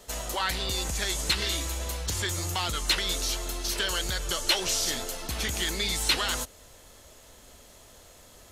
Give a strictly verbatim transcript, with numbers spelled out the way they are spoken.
Why he ain't take me? Sitting by the beach, staring at the ocean, kicking these raps.